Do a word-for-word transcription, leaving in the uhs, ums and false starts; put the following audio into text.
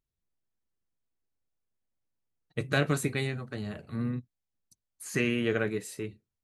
Estar por cinco años acompañada. Mm, sí, yo creo que sí.